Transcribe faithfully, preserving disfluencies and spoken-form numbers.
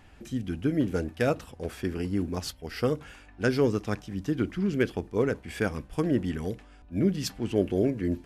De deux mille vingt-quatre, en février ou mars prochain, l'agence d'attractivité de Toulouse Métropole a pu faire un premier bilan. Nous disposons donc d'une